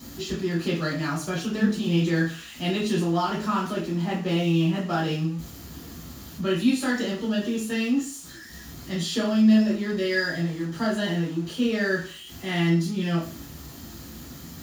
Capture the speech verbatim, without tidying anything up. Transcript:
for your kid right now, especially if they're a teenager, and it's just a lot of conflict and head banging and head butting. But if you start to implement these things and showing them that you're there and that you're present and that you care, and you know,